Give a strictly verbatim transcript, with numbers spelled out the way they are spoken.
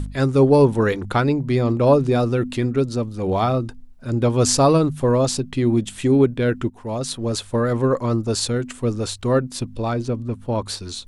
and the wolverine cunning beyond all the other kindreds of the wild, and of a sullen ferocity which few would dare to cross, was forever on the search for the stored supplies of the foxes.